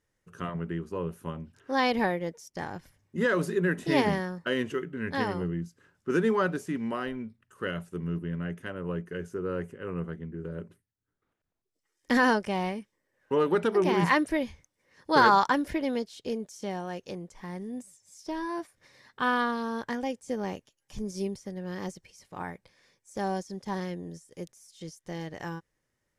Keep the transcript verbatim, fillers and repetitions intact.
comedy. It was a lot of fun. Lighthearted stuff. Yeah, it was entertaining. Yeah. I enjoyed entertaining oh. movies. But then he wanted to see Minecraft, the movie, and I kind of like, I said, I, I don't know if I can do that. Oh, okay. Well, like, what type okay, of movies? I'm pretty, well, I'm pretty much into, like, intense stuff. Uh, I like to, like, consume cinema as a piece of art. So sometimes it's just that uh,